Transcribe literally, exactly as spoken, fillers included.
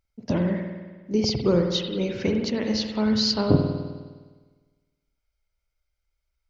These birds may venture as far south